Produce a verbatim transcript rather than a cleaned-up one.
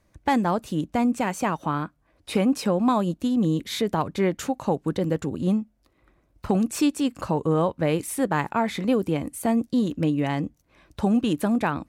半导体单价下滑，全球贸易低迷是导致出口不振的主因。同期进口额为 四百二十六点三亿美元，同比增长